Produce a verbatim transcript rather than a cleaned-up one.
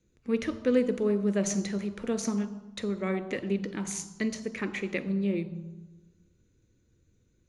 We took Billy the boy with us until he put us on a, to a road that led us into the country that we knew.